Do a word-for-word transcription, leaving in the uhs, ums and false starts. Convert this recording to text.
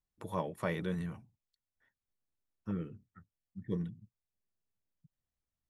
ภูเขาไฟด้วยใช่ไหมเออชน